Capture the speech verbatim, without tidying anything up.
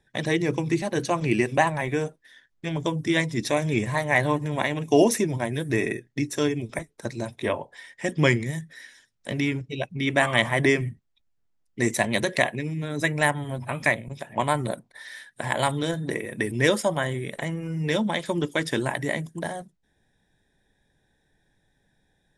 Anh thấy nhiều công ty khác được cho nghỉ liền ba ngày cơ, nhưng mà công ty anh chỉ cho anh nghỉ hai ngày thôi, nhưng mà anh vẫn cố xin một ngày nữa để đi chơi một cách thật là kiểu hết mình ấy. Anh đi đi ba ngày hai đêm để trải nghiệm tất cả những ờ, danh lam thắng cảnh, cả món ăn ở ở Hạ Long nữa, để để nếu sau này anh, nếu mà anh không được quay trở lại thì anh cũng đã